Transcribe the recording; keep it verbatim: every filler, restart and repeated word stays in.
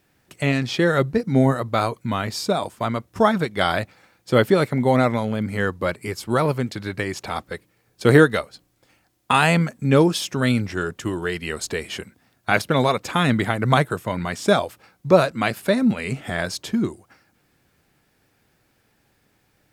and share a bit more about myself. I'm a private guy, so I feel like I'm going out on a limb here, but it's relevant to today's topic. So here it goes. I'm no stranger to a radio station. I've spent a lot of time behind a microphone myself, but my family has too.